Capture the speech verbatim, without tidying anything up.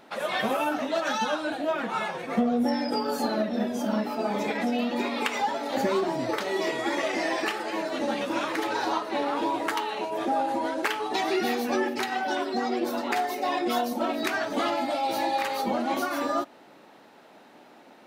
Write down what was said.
Ballers one, ballers one.